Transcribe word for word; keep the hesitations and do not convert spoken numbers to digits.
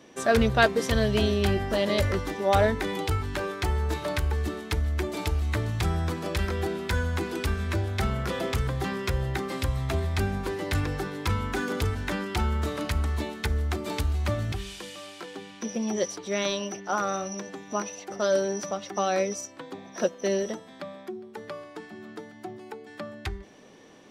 seventy-five percent of the planet is just water. You can use it to drink, um, wash clothes, wash cars, cook food.